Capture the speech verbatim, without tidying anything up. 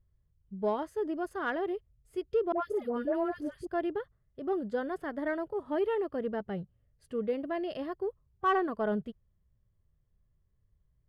Bus ଦିବସ ଆଳରେ city ବସ୍‌ରେ ଗଣ୍ଡଗୋଳ ସୃଷ୍ଟି କରିବା ଏବଂ ଜନସାଧାରଣଙ୍କୁ ହଇରାଣ କରିବା ପାଇଁ ଷ୍ଟୁଡେଣ୍ଟମାନେ ଏହାକୁ ପାଳନ କରନ୍ତି।